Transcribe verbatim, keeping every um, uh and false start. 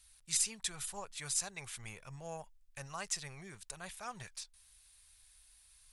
You seem to have thought your sending for me a more enlightening move than I found it.